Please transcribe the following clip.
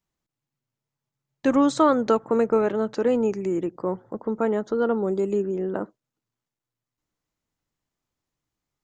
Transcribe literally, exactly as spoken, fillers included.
Druso andò come governatore in Illirico, accompagnato dalla moglie Livilla.